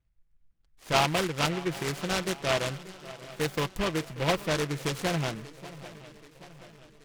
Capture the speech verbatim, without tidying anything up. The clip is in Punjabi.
ਸ਼ਾਮਲ ਰੰਗ ਵਿਸ਼ੇਸ਼ਣਾਂ ਦੇ ਕਾਰਨ ਸੇਸੋਥੋ ਵਿੱਚ ਬਹੁਤ ਸਾਰੇ ਵਿਸ਼ੇਸ਼ਣ ਹਨ।